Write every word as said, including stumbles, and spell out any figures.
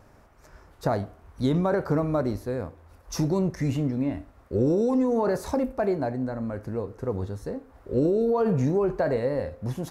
자, 옛말에 그런 말이 있어요. 죽은 귀신 중에 오, 유월에 서리빨이 나린다는 말 들어, 들어보셨어요? 오월, 유월 달에 무슨